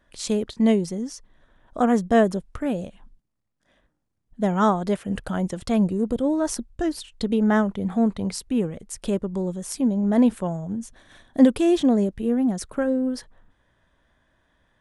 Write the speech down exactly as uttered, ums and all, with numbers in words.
shaped noses, or as birds of prey. There are different kinds of Tengu, but all are supposed to be mountain-haunting spirits capable of assuming many forms, and occasionally appearing as crows,